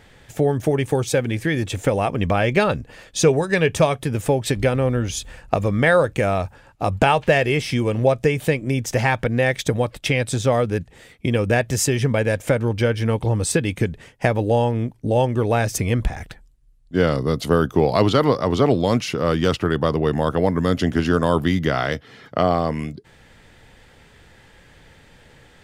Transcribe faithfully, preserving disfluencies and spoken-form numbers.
Form forty-four seventy-three that you fill out when you buy a gun. So we're going to talk to the folks at Gun Owners of America about that issue and what they think needs to happen next and what the chances are that, you know, that decision by that federal judge in Oklahoma City could have a long, longer lasting impact. Yeah, that's very cool. I was at a, I was at a lunch uh, yesterday, by the way, Mark. I wanted to mention because you're an R V guy. Um,